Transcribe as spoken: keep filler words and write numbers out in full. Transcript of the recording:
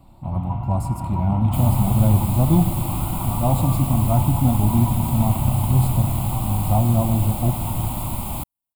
alebo klasický reálny čas, modrá je dozadu. Dal som si tam záchytné body, čo ma dosť zaujalo, že op